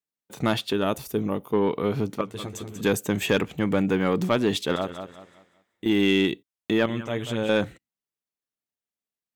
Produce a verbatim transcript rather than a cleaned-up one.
piętnaście lat w tym roku, w dwa tysiące dwudziestym w sierpniu będę miał dwadzieścia lat. I ja mam tak, że